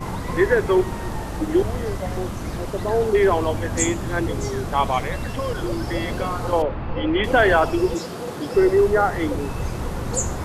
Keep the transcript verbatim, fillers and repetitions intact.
၄၃လူဦးရေပေါင်းတစ်သောင်းလေးထောင်လောက်ပဲစေးစခန်းတွေကိုထားပါတယ်အချို့လူတွေကတော့ဒီနိစ္စရာသူဒီဆွေမျိုးများအိမ်ကို